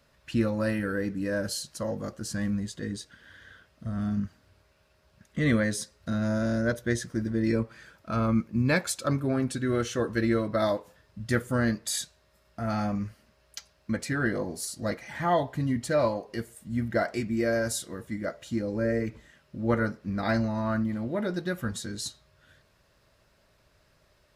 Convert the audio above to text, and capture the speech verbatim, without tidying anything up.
P L A or A B S. It's all about the same these days. Um, anyways, uh, that's basically the video. Um, next, I'm going to do a short video about different um, materials. Like, how can you tell if you've got A B S or if you got P L A? What are nylon? You know, what are the differences?